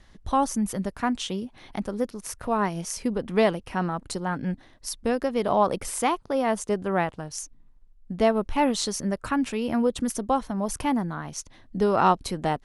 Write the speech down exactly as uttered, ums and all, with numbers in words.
parsons in the country, and the little squires who would really come up to London, spoke of it all exactly as did the Radlers. There were parishes in the country in which Mister Boffin was canonized, though up to that